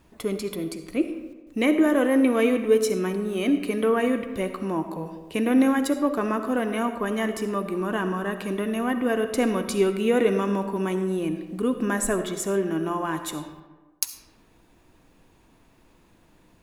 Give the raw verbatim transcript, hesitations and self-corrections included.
twenty twenty-three. Ne dwarore ni wayud weche manyien kendo wayud pek moko. Kendo ne wachopo kama koro ne ok wanyal timo gimoro amora kendo ne wadwaro temo tiyo gi yore mamoko manyien, grup ma Sauti Sol no nowacho.